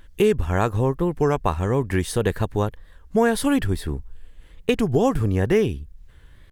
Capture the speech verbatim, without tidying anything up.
এই ভাড়াঘৰটোৰ পৰা পাহাৰৰ দৃশ্য দেখা পোৱাত মই আচৰিত হৈছোঁ। এইটো বৰ ধুনীয়া দেই!